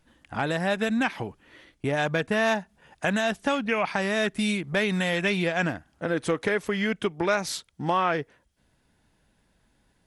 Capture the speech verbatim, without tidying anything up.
على هذا النحو: يا أبتاه أنا أستودع حياتي بين يدي أنا. And it's okay for you to bless my